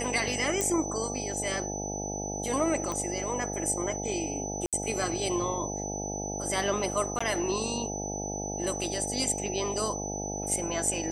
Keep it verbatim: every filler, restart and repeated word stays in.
en realidad es un hobby, o sea, yo no me considero una persona que, que escriba bien, ¿no? O sea, a lo mejor para mí lo que yo estoy escribiendo se me hace